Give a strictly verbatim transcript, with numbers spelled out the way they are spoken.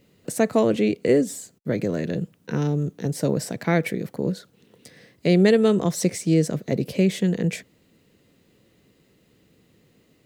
psychology is regulated, um, and so is psychiatry, of course. A minimum of six years of education and training.